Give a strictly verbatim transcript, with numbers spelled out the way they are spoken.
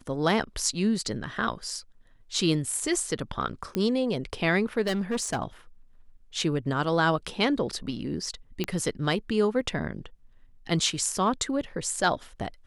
the lamps used in the house. She insisted upon cleaning and caring for them herself. She would not allow a candle to be used because it might be overturned, and she saw to it herself that